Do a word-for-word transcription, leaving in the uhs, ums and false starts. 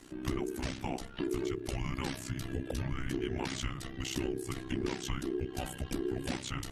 Tyle wrota, chcecie tolerancji, po kolei nie macie, myślących inaczej, po prostu poprowadźcie.